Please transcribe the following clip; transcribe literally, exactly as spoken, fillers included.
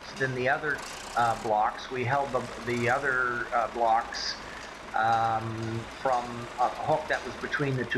than the other uh, blocks. We held the, the other uh, blocks um, from a hook that was between the two